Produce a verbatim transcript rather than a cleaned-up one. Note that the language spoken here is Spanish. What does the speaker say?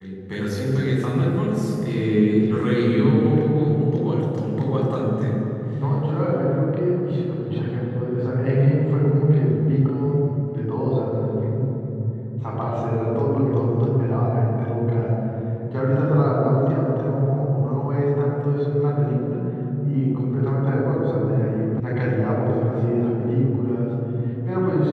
pero siento que Thunderbolts eh, lo revivió un poco, un poco harto, un poco bastante. No, yo la verdad creo que uy, fue pucha, que fue, o sea, Endgame fue como que el pico de todo, o sea, el, o sea, parce, era todo lo que todo el mundo esperaba, la gente loca. Ya ahorita, o sea, la verdad, últimamente no, como que uno no ve tanto eso en una película y completamente de acuerdo, o sea, de ahí la calidad, por decirlo así, de las películas. Pero pues